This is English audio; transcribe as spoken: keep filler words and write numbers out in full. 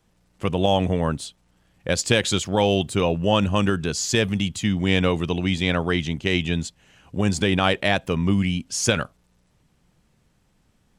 for the Longhorns as Texas rolled to a one hundred to seventy-two win over the Louisiana Raging Cajuns Wednesday night at the Moody Center.